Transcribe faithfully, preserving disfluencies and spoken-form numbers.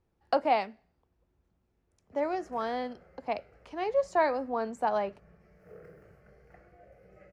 Okay. There was one... Okay, can I just start with ones that, like...